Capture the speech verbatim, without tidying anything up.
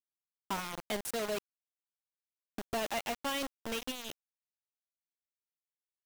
Um, and so like, but I, I find maybe